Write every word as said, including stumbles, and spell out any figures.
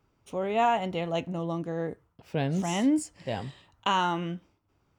Furia, and they're like no longer friends. Friends. Yeah. Um,